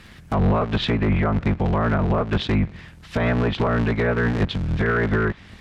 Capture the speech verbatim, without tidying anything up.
I love to see these young people learn. I love to see families learn together. It's very, very